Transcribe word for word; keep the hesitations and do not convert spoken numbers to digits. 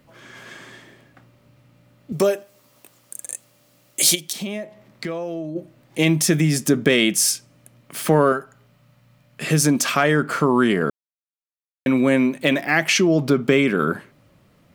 But he can't go into these debates for his entire career. And when an actual debater